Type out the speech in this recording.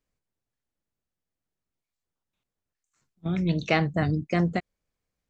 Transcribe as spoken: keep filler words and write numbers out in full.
Ay, me encanta, me encanta.